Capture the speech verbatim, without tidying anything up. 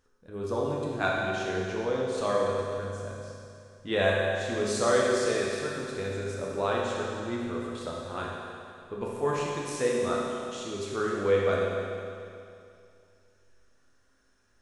and was only too happy to share joy and sorrow with the princess. Yet she was sorry to say that circumstances obliged her to leave her for some time. But before she could say much, she was hurried away by the